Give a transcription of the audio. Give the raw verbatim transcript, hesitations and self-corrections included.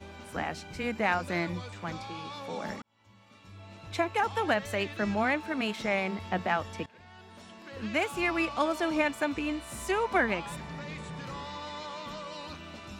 slash two thousand twenty-four. Check out the website for more information about ticketing. This year, we also have something super exciting.